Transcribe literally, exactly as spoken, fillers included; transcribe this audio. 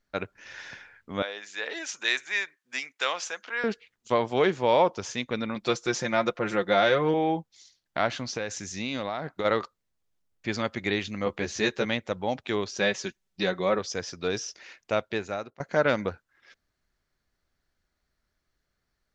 cara. Mas é isso, desde de então eu sempre vou vou e volto, assim, quando eu não tô sem nada pra jogar, eu acho um CSzinho lá. Agora eu fiz um upgrade no meu P C também, tá bom, porque o C S de agora, o C S dois, tá pesado pra caramba.